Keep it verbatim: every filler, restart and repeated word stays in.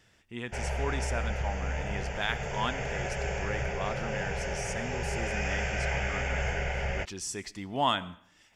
He hits his forty-seventh homer, and he is back on pace to break Roger Maris's single-season Yankees home run record, which is sixty-one.